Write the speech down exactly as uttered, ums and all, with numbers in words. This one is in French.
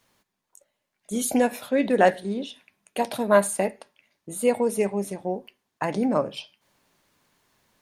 dix-neuf rue de la Vige, quatre-vingt-sept, zéro zéro zéro à Limoges